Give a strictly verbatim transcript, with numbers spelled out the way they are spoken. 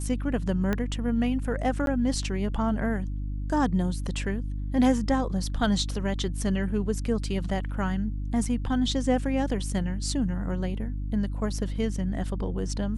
secret of the murder to remain forever a mystery upon earth. God knows the truth, and has doubtless punished the wretched sinner who was guilty of that crime, as he punishes every other sinner sooner or later, in the course of his ineffable wisdom.